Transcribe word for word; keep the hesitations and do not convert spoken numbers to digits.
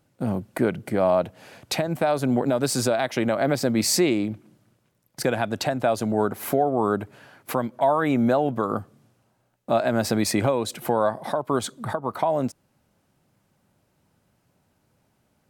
Oh, good God. ten thousand word. Now, this is uh, actually, no, M S N B C is going to have the ten thousand word forward from Ari Melber, uh, M S N B C host, for Harper's HarperCollins